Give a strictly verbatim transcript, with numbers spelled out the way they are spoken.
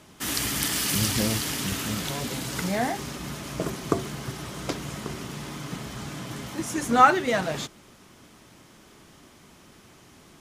Okay. Okay. Here. This is not a Vienna.